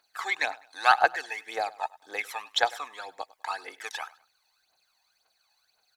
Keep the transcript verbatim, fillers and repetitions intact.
ꯑꯩꯈꯣꯏꯅ ꯂꯥꯛꯑꯒ ꯂꯩꯕ ꯌꯥꯕ ꯂꯩꯐꯝ ꯆꯥꯐꯝ ꯌꯥꯎꯕ ꯀꯥ ꯂꯩꯒꯗ꯭ꯔꯥ?